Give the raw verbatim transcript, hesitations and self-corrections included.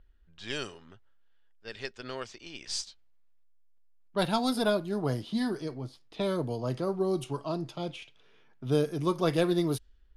doom that hit the Northeast. Right. How was it out your way? Here it was terrible. Like our roads were untouched. The it looked like everything was